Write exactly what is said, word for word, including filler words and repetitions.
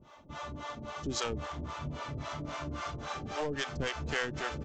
She's a Morgan type character.